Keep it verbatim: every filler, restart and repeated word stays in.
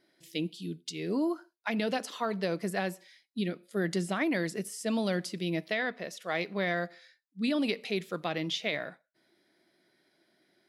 think you do. I know that's hard though, because as you know, for designers, it's similar to being a therapist, right? Where we only get paid for butt and chair.